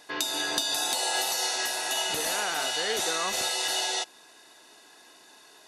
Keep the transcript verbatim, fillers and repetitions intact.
Yeah, there you go.